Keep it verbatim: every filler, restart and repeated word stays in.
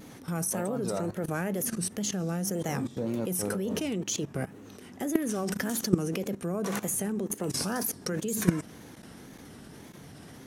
has roads from providers who specialize in them. It's quicker and cheaper. As a result, customers get a product assembled from parts produced in